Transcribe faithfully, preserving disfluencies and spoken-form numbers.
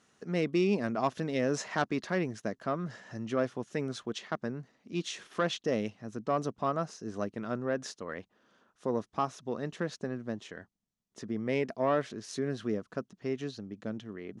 It may be, and often is, happy tidings that come, and joyful things which happen. Each fresh day, as it dawns upon us, is like an unread story, full of possible interest and adventure, to be made ours as soon as we have cut the pages and begun to read.